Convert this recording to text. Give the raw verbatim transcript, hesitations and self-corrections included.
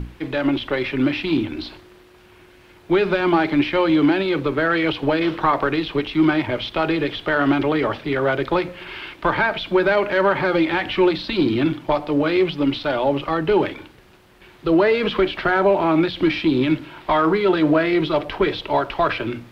demonstration machines. With them, I can show you many of the various wave properties which you may have studied experimentally or theoretically, perhaps without ever having actually seen what the waves themselves are doing. The waves which travel on this machine are really waves of twist or torsion